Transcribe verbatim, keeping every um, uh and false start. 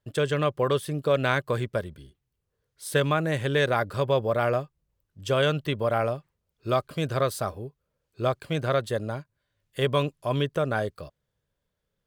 ପାଞ୍ଚଜଣ ପଡ଼ୋଶୀଙ୍କ ନାଁ କହିପାରିବି । ସେମାନେ ହେଲେ ରାଘବ ବରାଳ, ଜୟନ୍ତୀ ବରାଳ, ଲକ୍ଷ୍ମୀଧର ସାହୁ, ଲକ୍ଷ୍ମୀଧର ଜେନା ଏବଂ ଅମିତ ନାଏକ ।